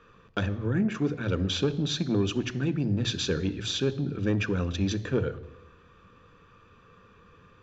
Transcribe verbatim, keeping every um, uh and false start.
I have arranged with Adam certain signals which may be necessary if certain eventualities occur.